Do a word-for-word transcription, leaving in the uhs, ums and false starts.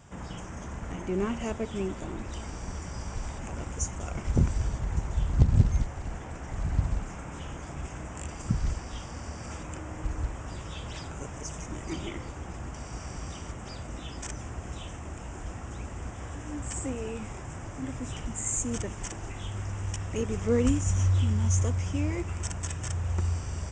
I do not have a green thumb. How about this flower? Put this plant right here. Let's see. I wonder if we can see the baby birdies nestled up here.